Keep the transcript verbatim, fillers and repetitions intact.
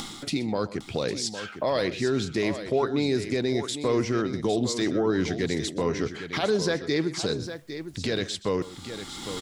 Team Marketplace. All right, here's Dave Portnoy is getting exposure. The Golden State Warriors are getting exposure. How does Zach Davidson get exposed?